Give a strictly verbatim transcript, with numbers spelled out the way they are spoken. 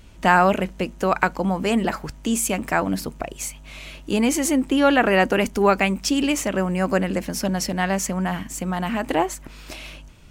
Estados respecto a cómo ven la justicia en cada uno de sus países. Y en ese sentido, la relatora estuvo acá en Chile, se reunió con el Defensor Nacional hace unas semanas atrás,